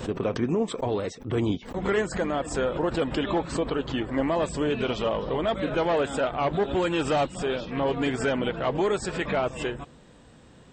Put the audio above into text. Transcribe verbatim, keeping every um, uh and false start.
Депутат віднувся, Олесь до ній. Українська нація протягом кількох сот років не мала своєї держави. Вона піддавалася або полонізації на одних землях, або русифікації.